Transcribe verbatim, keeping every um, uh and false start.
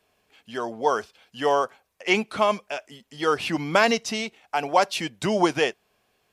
your worth, your income, uh, your humanity, and what you do with it.